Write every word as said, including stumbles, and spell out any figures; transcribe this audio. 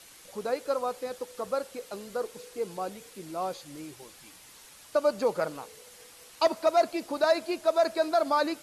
खुदाई करवाते हैं तो कब्र के अंदर उसके मालिक की लाश नहीं होती। तवज्जो करना, अब कब्र की खुदाई की, कब्र के अंदर मालिक